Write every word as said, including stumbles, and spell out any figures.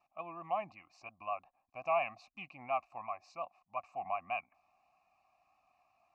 I will remind you, said Blood, that I am speaking not for myself, but for my men.